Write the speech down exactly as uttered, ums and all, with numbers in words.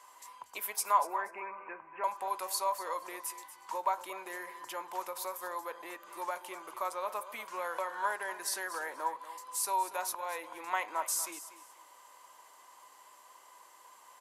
If it's not working, just jump out of software update, go back in there, jump out of software update, go back in, because a lot of people are, are murdering the server right now, so that's why you might not see it.